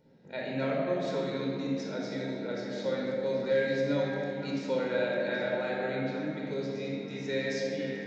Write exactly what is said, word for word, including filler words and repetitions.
Uh, in our code, so you don't need, as you as you saw in the code, there is no need for a, a library include because the, this A S P